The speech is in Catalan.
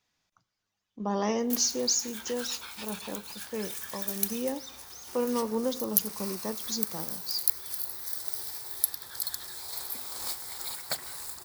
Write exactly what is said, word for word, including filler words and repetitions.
València, Sitges, Rafelcofer o Gandia foren algunes de les localitats visitades.